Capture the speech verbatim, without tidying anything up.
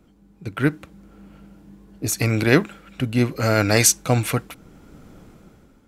The grip is engraved to give a nice comfort.